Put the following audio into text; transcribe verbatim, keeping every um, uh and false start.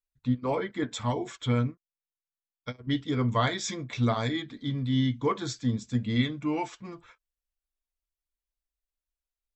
die Neugetauften äh, mit ihrem weißen Kleid in die Gottesdienste gehen durften.